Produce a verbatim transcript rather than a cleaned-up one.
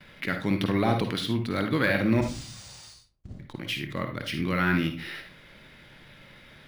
che ha controllato questo tutto dal governo, come ci ricorda Cingolani